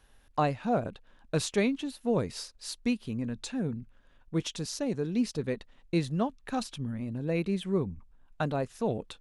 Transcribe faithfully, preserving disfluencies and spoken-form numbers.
I heard a stranger's voice speaking in a tone which, to say the least of it, is not customary in a lady's room, and I thought